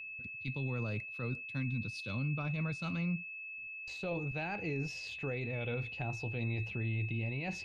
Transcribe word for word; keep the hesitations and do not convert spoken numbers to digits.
people were like froze, turned into stone by him or something? So that is straight out of Castlevania three, the N E S